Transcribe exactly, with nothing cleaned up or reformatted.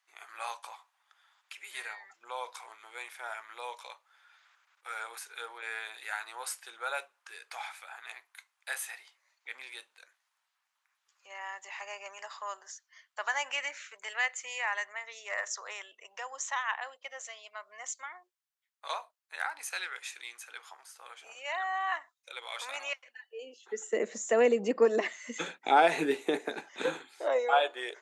عملاقة كبيرة مم. وعملاقة والمباني فيها عملاقة، ويعني وسط البلد تحفة هناك، أثري جميل جدا. يا دي حاجة جميلة خالص. طب أنا جدي في دلوقتي على دماغي سؤال، الجو ساقع قوي كده زي ما بنسمع؟ اه يعني سالب عشرين سالب خمستاشر ياه سالب مين عشرة يقدر يعيش في الس... في السوالب دي كلها؟ عادي. ايوه عادي